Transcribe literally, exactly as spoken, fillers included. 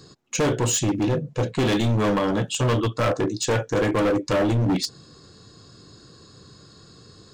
Ciò è possibile perché le lingue umane sono dotate di certe regolarità linguistiche.